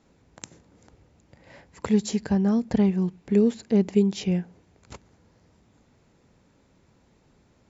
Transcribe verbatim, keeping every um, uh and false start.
включи канал тревел плюс эдвенче